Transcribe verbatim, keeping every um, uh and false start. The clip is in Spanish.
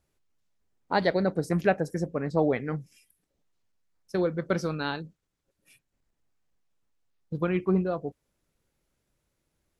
Ah, ya cuando cuesta en plata es que se pone eso bueno, se vuelve personal. Es bueno ir cogiendo de a poco.